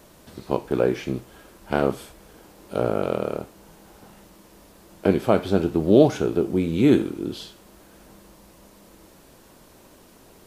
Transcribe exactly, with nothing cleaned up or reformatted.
the population have uh, only five percent of the water that we use,